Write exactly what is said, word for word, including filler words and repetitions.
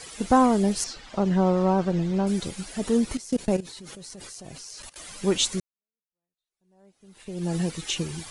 The Baroness, on her arrival in London, had anticipated the success which the American female had achieved.